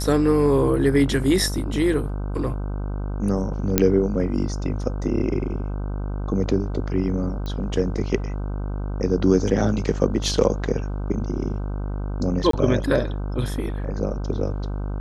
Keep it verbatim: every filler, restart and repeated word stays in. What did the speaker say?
Stanno... li avevi già visti in giro o no? No, non li avevo mai visti, infatti come ti ho detto prima sono gente che è da due o tre anni che fa beach soccer, quindi non esperta. Oh, come te alla fine. Esatto, esatto.